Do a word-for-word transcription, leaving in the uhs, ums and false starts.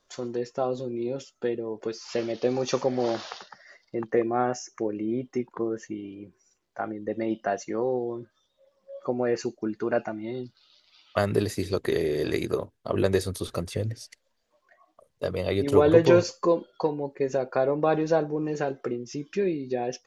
son de Estados Unidos, pero pues se mete mucho como en temas políticos y también de meditación, como de su cultura también. Ándale, sí es lo que he leído. Hablan de eso en sus canciones. También hay otro Igual grupo. ellos co- como que sacaron varios álbumes al principio y ya después